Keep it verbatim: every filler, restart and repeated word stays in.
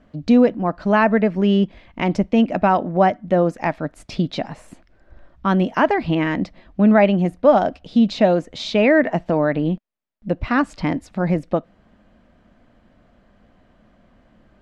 do it more collaboratively and to think about what those efforts teach us. On the other hand, when writing his book, he chose shared authority, the past tense for his book.